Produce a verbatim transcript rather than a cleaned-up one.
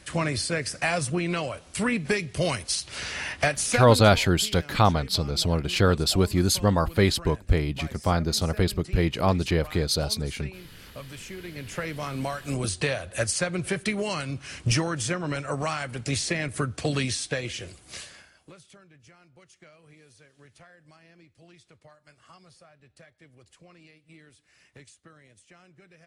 twenty-sixth as we know it. Three big points. At Charles Ashurst uh, comments on this. I wanted to share this with you. This is from our Facebook page. You can find this on our Facebook page on the J F K assassination. Of the shooting and Trayvon Martin was dead. At seven fifty-one, George Zimmerman arrived at the Sanford police station. Let's turn to John Butchko. He is a retired Miami Police Department homicide detective with twenty-eight years experience. John, good to have